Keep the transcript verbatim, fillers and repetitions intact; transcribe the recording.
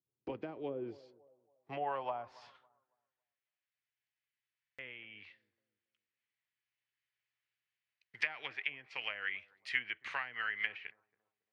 But that was more or less a that was ancillary to the primary mission.